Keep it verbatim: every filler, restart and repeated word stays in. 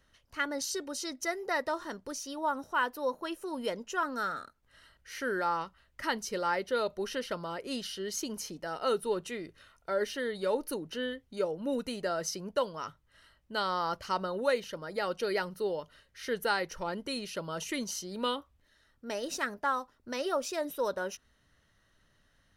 他们是不是真的都很不希望画作恢复原状啊？是啊，看起来这不是什么一时兴起的恶作剧，而是有组织、有目的的行动啊。那他们为什么要这样做？是在传递什么讯息吗？没想到没有线索的